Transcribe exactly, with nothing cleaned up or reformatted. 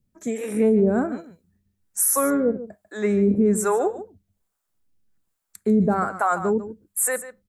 qui rayonne sur les réseaux et dans d'autres types